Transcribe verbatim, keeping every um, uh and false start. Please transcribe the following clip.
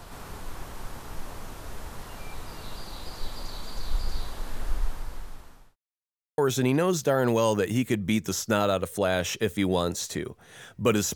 And he knows darn well that he could beat the snot out of Flash if he wants to. But his